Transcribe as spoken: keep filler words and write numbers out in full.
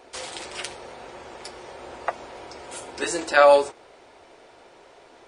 Listen, tells.